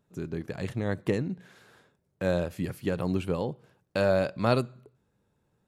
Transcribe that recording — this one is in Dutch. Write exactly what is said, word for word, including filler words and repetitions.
de, dat ik de eigenaar ken. Uh, via via dan dus wel. Uh, maar dat,